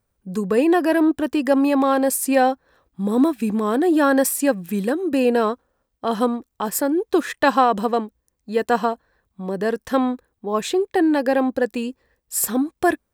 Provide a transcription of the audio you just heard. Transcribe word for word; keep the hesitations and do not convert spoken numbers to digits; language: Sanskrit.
दुबैनगरं प्रति गम्यमानस्य मम विमानयानस्य विलम्बेन अहम् असन्तुष्टः अभवं, यतः मदर्थं वाशिङ्ग्टन्नगरं प्रति सम्पर्क